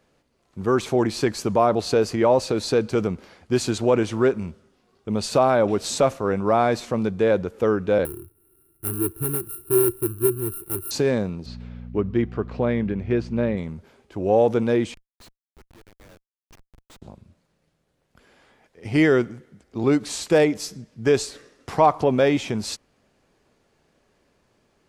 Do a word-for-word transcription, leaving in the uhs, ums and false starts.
In verse forty-six, the Bible says, He also said to them, This is what is written, the Messiah would suffer and rise from the dead the third day. And repentance for forgiveness of sins would be proclaimed in His name to all the nations. Here, Luke states this proclamation